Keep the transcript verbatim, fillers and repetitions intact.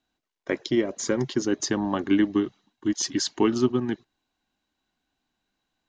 Такие оценки затем могли бы быть использованы